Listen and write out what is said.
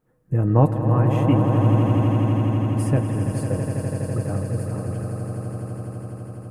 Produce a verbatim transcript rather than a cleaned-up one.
They are not my sheep, he said to himself without nostalgia.